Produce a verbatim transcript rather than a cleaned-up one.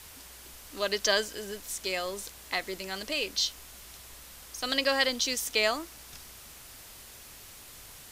what it does is it scales everything on the page. So I'm going to go ahead and choose scale.